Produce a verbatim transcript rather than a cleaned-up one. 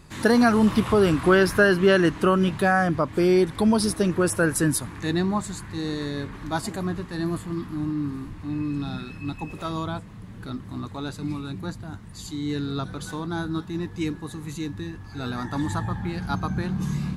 ¿Traen algún tipo de encuesta? ¿Es vía electrónica, en papel? ¿Cómo es esta encuesta del censo? Tenemos, este, básicamente tenemos un, un, una, una computadora con, con la cual hacemos la encuesta. Si la persona no tiene tiempo suficiente, la levantamos a papel, a papel